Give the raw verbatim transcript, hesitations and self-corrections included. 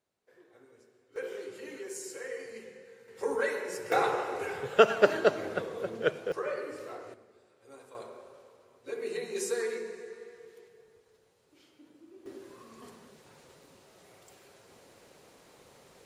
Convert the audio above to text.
Let me hear you say, praise God. Praise God. And I thought, let me hear you say,